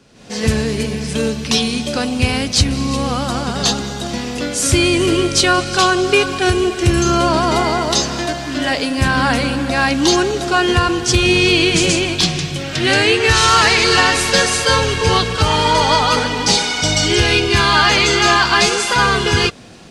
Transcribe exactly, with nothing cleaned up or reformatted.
Lời vừa khi con nghe Chúa, xin cho con biết ơn thưa. Lạy Ngài, Ngài muốn con làm chi? Lời Ngài là sức sống của con, lời Ngài là ánh sáng nơi